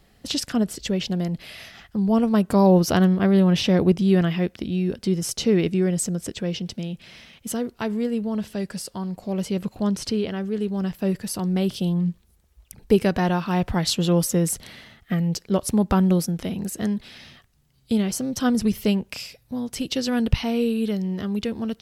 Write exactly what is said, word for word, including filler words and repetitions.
it's just kind of the situation I'm in. And one of my goals, and I'm, I really want to share it with you, and I hope that you do this too if you're in a similar situation to me, is I, I really want to focus on quality over quantity, and I really want to focus on making bigger, better, higher priced resources and lots more bundles and things. And you know, sometimes we think, well, teachers are underpaid and, and we don't want to